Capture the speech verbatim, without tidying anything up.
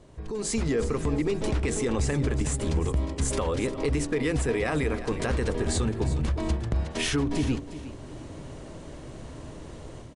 Consigli e approfondimenti che siano sempre di stimolo, storie ed esperienze reali raccontate da persone comuni. Show T V.